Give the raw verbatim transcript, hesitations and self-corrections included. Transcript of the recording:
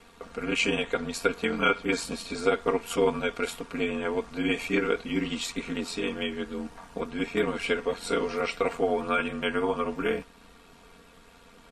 привлечение к административной ответственности за коррупционные преступления. Вот две фирмы, это юридических лиц я имею в виду, вот две фирмы в Череповце уже оштрафованы на один миллион рублей.